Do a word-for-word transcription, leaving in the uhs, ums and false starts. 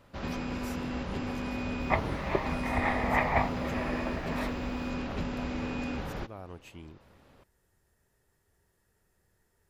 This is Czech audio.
Vánoční.